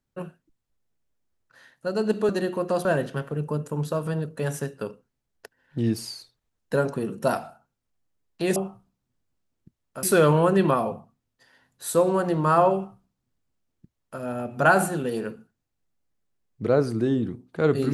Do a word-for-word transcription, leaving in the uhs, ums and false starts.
Nada depois poderia contar os parentes, mas por enquanto vamos só vendo quem acertou. Isso. Tranquilo, tá. Isso, isso é um animal. Sou um animal ah, brasileiro. Brasileiro. Cara,